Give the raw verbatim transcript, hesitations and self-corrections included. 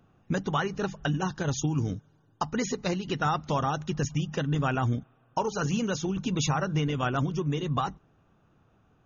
मैं तुम्हारी तरफ अल्लाह का रसूल हूँ, अपने से पहली किताब तौरात की तस्दीक करने वाला हूँ और उस अजीम रसूल की बिशारत देने वाला हूँ जो मेरे बाद